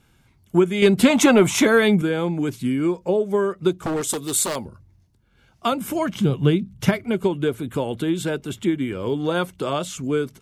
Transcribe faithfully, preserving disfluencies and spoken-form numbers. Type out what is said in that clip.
with the intention of sharing them with you over the course of the summer. Unfortunately, technical difficulties at the studio left us with